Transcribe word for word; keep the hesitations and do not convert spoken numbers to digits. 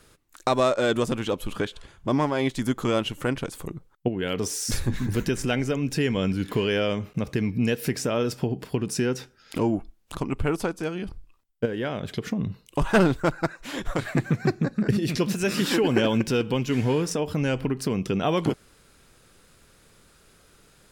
Aber äh, du hast natürlich absolut recht. Wann machen wir eigentlich die südkoreanische Franchise-Folge? Oh ja, das wird jetzt langsam ein Thema in Südkorea, nachdem Netflix da alles pro- produziert. Oh, kommt eine Parasite-Serie? Äh, ja, ich glaube schon. Ich glaube tatsächlich schon, ja. Und äh, Bong Joon-ho ist auch in der Produktion drin. Aber gut.